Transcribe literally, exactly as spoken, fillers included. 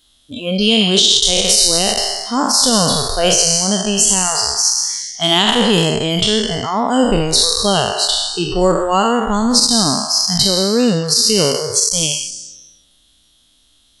The Indian wished to take a sweat, hot stones were placed in one of these houses, and after he had entered and all openings were closed, he poured water upon the stones until the room was filled with steam.